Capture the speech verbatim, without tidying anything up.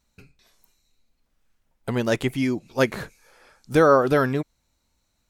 I mean, like if you like, there are there are new